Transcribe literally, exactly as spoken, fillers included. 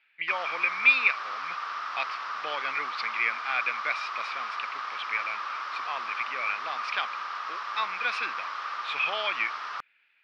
Jag håller med om att Bagan Rosengren är den bästa svenska fotbollsspelaren som aldrig fick göra en landskamp. Å andra sidan så har ju